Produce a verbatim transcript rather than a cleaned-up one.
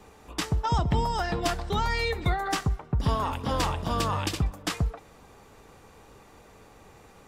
Oh boy, what flavor? Pie, pie, pie.